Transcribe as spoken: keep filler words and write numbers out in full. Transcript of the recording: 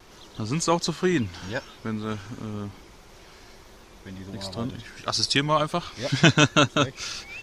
Da sind sie auch zufrieden. Ja. Wenn sie äh, Wenn die so nichts drin. Ich assistiere mal einfach. Ja.